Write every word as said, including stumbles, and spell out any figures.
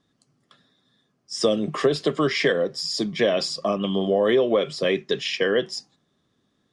Son Christopher Sharits suggests on the memorial website that Sharits